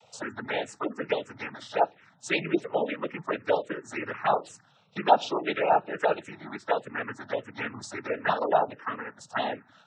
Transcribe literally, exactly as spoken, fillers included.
So the man spoke for Delta dealership, saying he was only looking for a Delta in Zeta house. He got shortly thereafter found a few U S Delta members of Delta Gamma who said they're not allowed to comment at this time.